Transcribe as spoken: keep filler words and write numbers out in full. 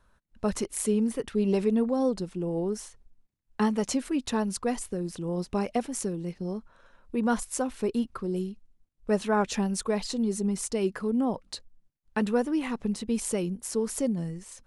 But it seems that we live in a world of laws, and that if we transgress those laws by ever so little, we must suffer equally, whether our transgression is a mistake or not, and whether we happen to be saints or sinners.